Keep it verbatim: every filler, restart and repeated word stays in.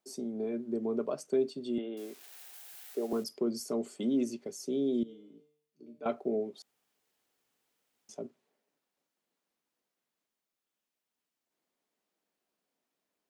assim, né? Demanda bastante de ter uma disposição física, assim, e lidar com, sabe?